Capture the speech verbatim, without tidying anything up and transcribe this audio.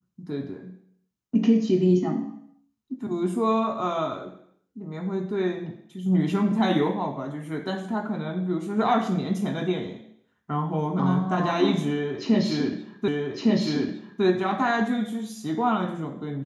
对对。你可以举例一下吗？比如说，呃，里面会对就是女生不太友好吧，就是但是它可能比如说是二十年前的电影，然后可能大家一哦，直一直确实，确实，对，然后大家就就习惯了这种对